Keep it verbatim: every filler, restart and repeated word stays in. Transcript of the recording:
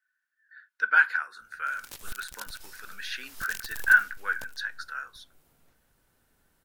The Backhausen firm was responsible for the machine-printed and woven textiles.